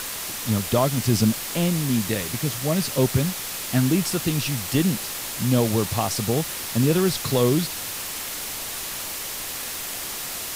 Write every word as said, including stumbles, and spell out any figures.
you know, dogmatism any day, because one is open and leads to things you didn't know were possible, and the other is closed